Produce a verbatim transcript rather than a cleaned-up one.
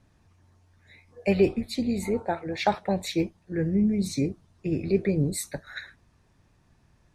Elle est utilisée par le charpentier, le menuisier et l'ébéniste.